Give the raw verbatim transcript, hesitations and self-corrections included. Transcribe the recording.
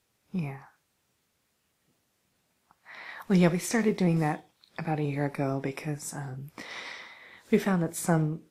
Yeah. Well, yeah, we started doing that about a year ago because um, we found that some